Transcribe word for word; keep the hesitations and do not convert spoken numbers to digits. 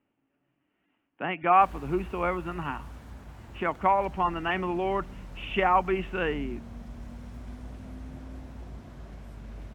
Thank God for the whosoever's in the house. Shall call upon the name of the Lord shall be saved.